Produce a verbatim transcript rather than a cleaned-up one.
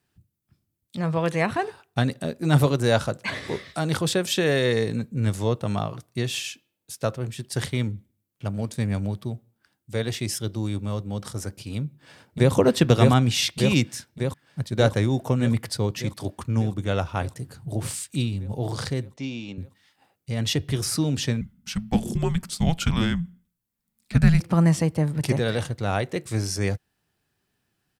נעבור את זה יחד? אני, נעבור את זה יחד. אני חושב שנבואות אמר, יש סטארט-אפים שצריכים למות והם ימותו, ואלה שישרדו יהיו מאוד מאוד חזקים, ויכול להיות שברמה משקית, את יודעת, היו כל מיני מקצועות שהתרוקנו בגלל ההייטק, רופאים, עורכי דין, אנשי פרסום שברחו מהמקצועות שלהם, כדי להתפרנס היטב. כדי ללכת להייטק, וזה